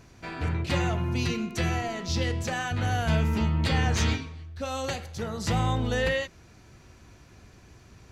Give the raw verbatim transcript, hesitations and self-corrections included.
Le cœur vintage est un œuf ou quasi collectors only.